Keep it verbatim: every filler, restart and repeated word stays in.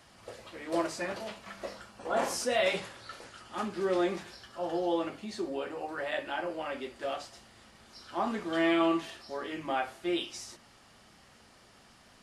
Okay, you want a sample? Let's say I'm drilling a hole in a piece of wood overhead and I don't want to get dust on the ground or in my face.